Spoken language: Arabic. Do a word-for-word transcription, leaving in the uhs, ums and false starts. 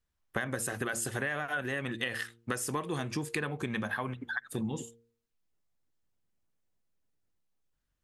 فاهم؟ بس هتبقى السفريه بقى اللي هي من الاخر، بس برضو هنشوف كده، ممكن نبقى نحاول نجيب حاجه في النص.